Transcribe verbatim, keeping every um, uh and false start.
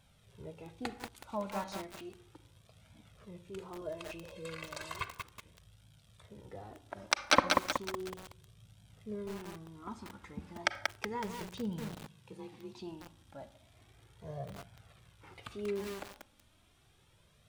Make a few holographs energy. And a few holo energy here and there. And we got like Victini. No, no, no, no, also not trade, because that is Victini. Because I like Victini, but uh, a few